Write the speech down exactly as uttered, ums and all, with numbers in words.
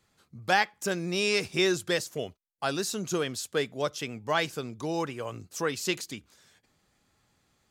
back to near his best form. I listened to him speak watching Braith and Gordy on three sixty.